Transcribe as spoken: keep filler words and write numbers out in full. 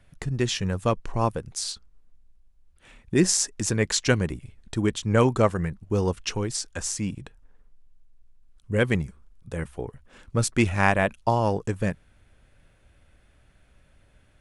condition of a province. This is an extremity to which no government will of choice accede. Revenue, therefore, must be had at all events.